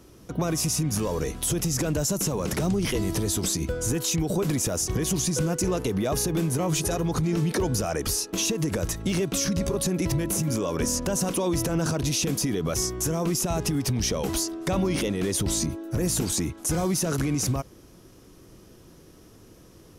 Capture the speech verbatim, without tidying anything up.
საკმარისი სიმძლავრე. Ცვეთისგან დასაცავად გამოიყენეთ რესურსი. ზედში მოხვედრისას რესურსის ნაწილაკები ავსებენ ძრავში წარმოქმნილ მიკრობზარებს. შედეგად იღებთ შვიდი პროცენტით მეტ სიმძლავრეს და საწვავის დანახარჯის შემცირებას. ძრავი საათივით მუშაობს. გამოიყენე რესურსი. რესურსი ძრავის აღდგენის